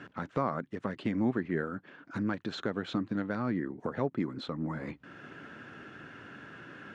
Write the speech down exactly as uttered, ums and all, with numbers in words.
I thought if I came over here, I might discover something of value or help you in some way.